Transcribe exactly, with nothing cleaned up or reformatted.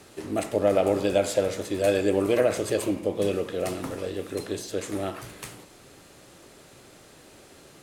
más por la labor de darse a la sociedad, de devolver a la sociedad un poco de lo que ganan, ¿verdad? Yo creo que esto es una